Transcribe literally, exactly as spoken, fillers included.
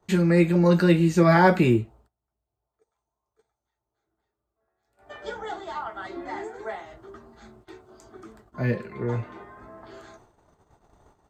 to make him look like he's so happy. You really are my best friend. I. Uh,